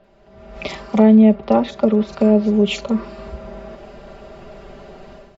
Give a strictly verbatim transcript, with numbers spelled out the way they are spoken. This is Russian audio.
ранняя пташка русская озвучка